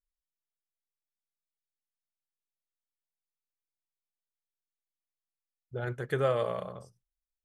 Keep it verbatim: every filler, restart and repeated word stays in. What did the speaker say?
ده انت كده